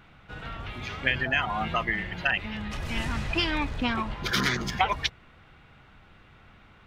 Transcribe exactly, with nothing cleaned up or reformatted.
What you gonna do now on top of your tank?